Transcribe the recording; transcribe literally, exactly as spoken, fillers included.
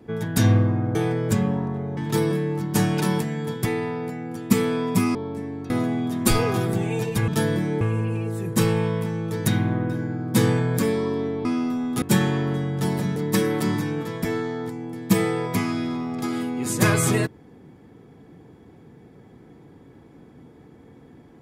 Yes, I said